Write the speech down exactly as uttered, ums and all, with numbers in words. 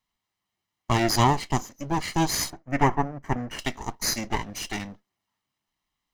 Bei Sauerstoffüberschuss wiederum können Stickoxide entstehen.